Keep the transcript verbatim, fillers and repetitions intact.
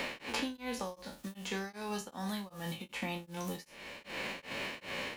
At eighteen years old, Majuro was the only woman who trained in elusive.